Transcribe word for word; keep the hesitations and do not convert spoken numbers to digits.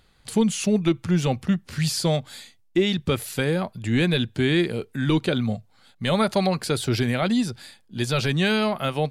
Les smartphones sont de plus en plus puissants et ils peuvent faire du N L P euh, localement. Mais en attendant que ça se généralise, les ingénieurs inventent